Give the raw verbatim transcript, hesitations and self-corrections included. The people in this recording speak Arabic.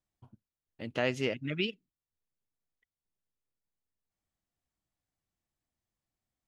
انت عايز ايه، اجنبي؟